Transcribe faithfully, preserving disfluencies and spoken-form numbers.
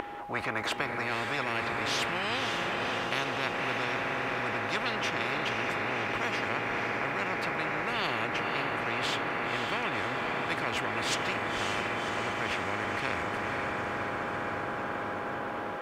We can expect the alveoli to be small, and that with a, with a given change in floral pressure, a relatively large increase in volume, because we're on a steep part of the pressure volume curve.